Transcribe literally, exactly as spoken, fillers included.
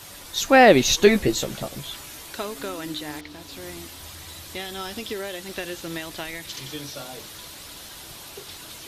I swear he's stupid sometimes. Coco and Jack, that's right. Yeah, no, I think you're right. I think that is the male tiger. He's inside.